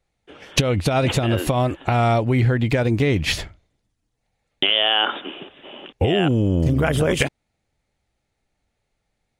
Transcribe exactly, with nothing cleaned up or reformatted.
Joe Exotic's on the phone. Uh, we heard you got engaged. Yeah. Oh, yeah. Congratulations.